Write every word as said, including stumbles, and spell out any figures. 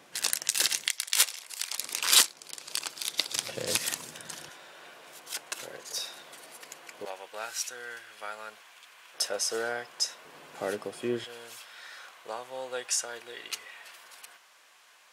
Okay. Alright. Lava Blaster, Violent Tesseract, Particle Fusion, Lava Lakeside Lady.